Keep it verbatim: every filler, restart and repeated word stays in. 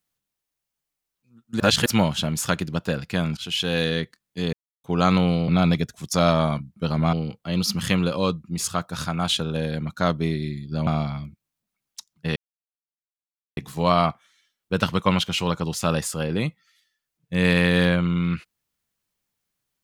להשחית עצמו שהמשחק יתבטל, כן, אני חושב שכולנו נגד קבוצה ברמה, היינו שמחים לעוד משחק הכנה של מכבי לעונה גבוהה, בטח בכל מה שקשור לכדורסל הישראלי.